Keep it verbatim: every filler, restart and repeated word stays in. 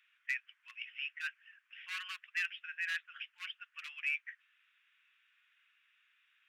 Centro Qualifica, de forma a podermos trazer esta resposta para Ourique.